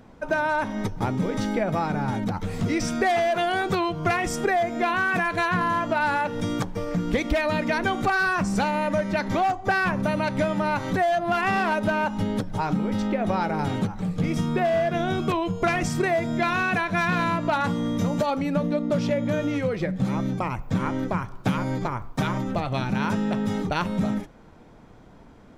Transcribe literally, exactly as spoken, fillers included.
A noite que é varada, esperando pra esfregar a raba. Quem quer largar não passa a noite acordada na cama pelada. A noite que é varada, esperando pra esfregar a raba. Não dorme não que eu tô chegando e hoje é tapa, tapa, tapa, tapa, varada, tapa.